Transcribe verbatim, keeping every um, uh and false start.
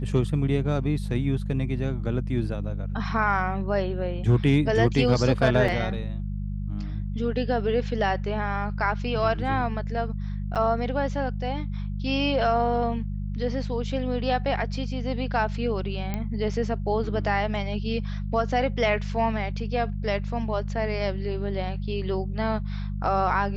Social media का अभी सही यूज करने की जगह गलत यूज ज्यादा कर रहे हैं। हाँ वही वही झूठी गलत झूठी यूज खबरें तो कर फैलाए रहे जा हैं, रहे हैं। हम्म झूठी खबरें फैलाते हैं हाँ काफी। और जी ना मतलब अ, मेरे को ऐसा लगता है कि अ, जैसे सोशल मीडिया पे अच्छी चीजें भी काफी हो रही हैं। जैसे सपोज हम्म बताया मैंने कि बहुत सारे प्लेटफॉर्म है, ठीक है। अब प्लेटफॉर्म बहुत सारे अवेलेबल हैं कि लोग ना अ, आगे